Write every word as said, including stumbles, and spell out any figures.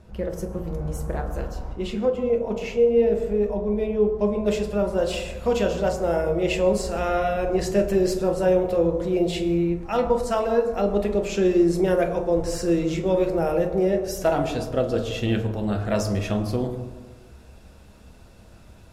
kierowcy powinni sprawdzać? Jeśli chodzi o ciśnienie, w ogólnieniu powinno się sprawdzać chociaż raz na miesiąc, a niestety sprawdzają to klienci albo wcale, albo tylko przy zmianach opon z zimowych na letnie. Staram się sprawdzać ciśnienie w oponach raz w miesiącu.